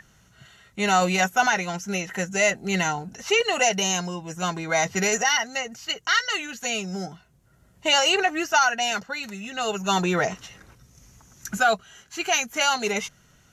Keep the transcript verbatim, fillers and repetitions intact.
You know, yeah, somebody gonna snitch because that, you know, she knew that damn movie was gonna be ratchet. I, that shit, I knew you seen one. Hell, even if you saw the damn preview, you know it was gonna be ratchet. So she can't tell me that she